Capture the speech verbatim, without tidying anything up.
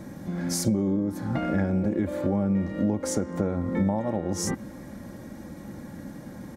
smooth, and if one looks at the models,